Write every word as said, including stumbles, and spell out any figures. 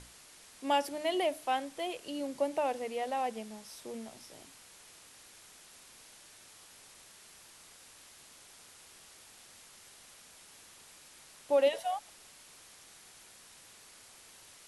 Más un elefante y un contador sería la ballena azul, no sé. Por eso,